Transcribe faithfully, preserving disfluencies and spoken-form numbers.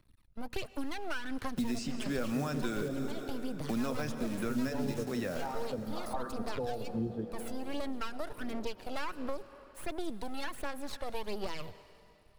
Il est situé à moins de... au nord-est du dolmen des Feuillages.